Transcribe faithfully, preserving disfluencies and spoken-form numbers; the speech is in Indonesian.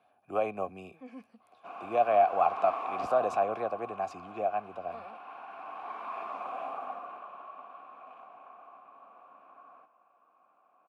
dua Indomie, tiga kayak warteg. Jadi itu ada sayurnya tapi ada nasi juga kan gitu kan.